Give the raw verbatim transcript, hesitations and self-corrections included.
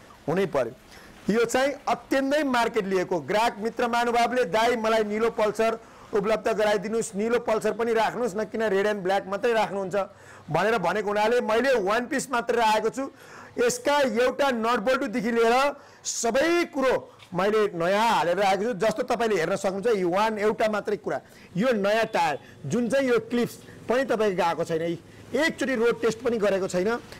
हुनै पर्यो। यो चाहिँ अत्यन्तै मार्केट लिएको। ग्राहक मित्र महानुभावले दाइ मलाई नीलो पल्सर उपलब्ध गराइदिनुस्, नीलो पल्सर पनि राख्नुस् न, किन रेड एन्ड ब्ल्याक मात्रै राख्नुहुन्छ भनेर भनेको हुनाले मैले वान पिस मात्र राखेको छु। यसका एउटा नट बोल्टदेखि लिएर सबै कुरो मैले नयाँ हालेर राखेको छु। जस्तो तपाईँले हेर्न सक्नुहुन्छ यो वान एउटा मात्रै कुरा, यो नयाँ टायर जुन चाहिँ यो क्लिप्स पनि तपाईँको गएको छैन, एकचोटि रोड टेस्ट पनि गरेको छैन।